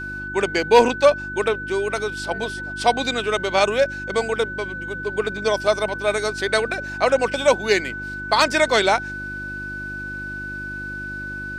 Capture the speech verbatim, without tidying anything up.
गोटे व्यवहृत गोटे जो गोटा सब सबुदिन जो व्यवहार हुए और गोटे गोटे दिन रथयात्रा पत्र से गोटे गोटे मोटे जो हुए पाँच कहला